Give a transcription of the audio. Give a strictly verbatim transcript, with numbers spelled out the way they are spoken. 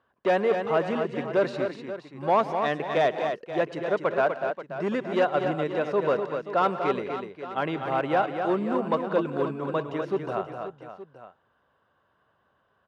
त्याने फाजिल दिग्दर्शित MOS and cat या चित्रपटात दिलीप या अभिनेत्यासोबत काम केले आणि भार्या ओन्नू मक्कल मोन्नू मध्ये सुद्धा।